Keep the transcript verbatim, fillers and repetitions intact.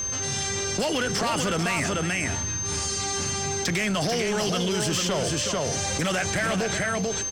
What would it profit a man, a man to gain the whole world and lose his soul? You know that parable? Parable.